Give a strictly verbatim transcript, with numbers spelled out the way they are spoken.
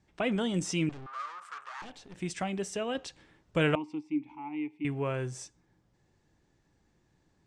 five million seemed low for that if he's trying to sell it, but it also seemed high if he was